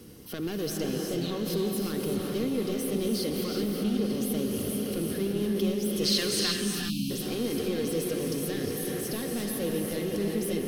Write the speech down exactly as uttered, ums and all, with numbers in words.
From Mother's Day and Whole Foods Market, they're your destination for unbeatable savings. From premium gifts to show-stopping and irresistible desserts. Start by saving thirty-three percent